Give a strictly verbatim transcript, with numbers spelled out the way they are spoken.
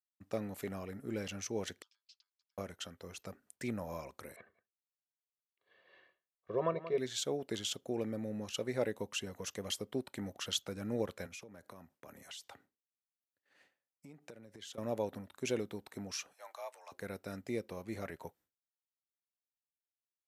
tangofinaalin yleisön suosikki kahdeksantoista Tino Ahlgren. Romanikielisissä uutisissa kuulemme muun muassa viharikoksia koskevasta tutkimuksesta ja nuorten somekampanjasta. Internetissä on avautunut kyselytutkimus, jonka avulla kerätään tietoa viharikoksista.